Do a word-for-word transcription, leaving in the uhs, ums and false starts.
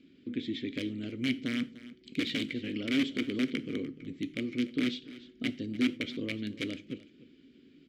que si se cae una ermita, que si hay que arreglar esto, que lo otro, pero el principal reto es atender pastoralmente a las personas.